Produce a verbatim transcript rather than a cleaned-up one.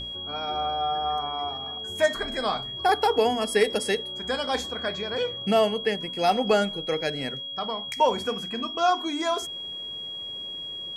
Uh, cento e quarenta e nove. Tá, tá bom, aceito, aceito. Você tem um negócio de trocar dinheiro aí? Não, não tem, tem que ir lá no banco trocar dinheiro. Tá bom. Bom, estamos aqui no banco e eu...